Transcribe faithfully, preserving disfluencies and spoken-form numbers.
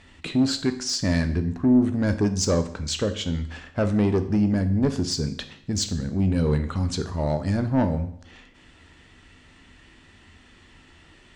Acoustics and improved methods of construction have made it the magnificent instrument we know in concert hall and home.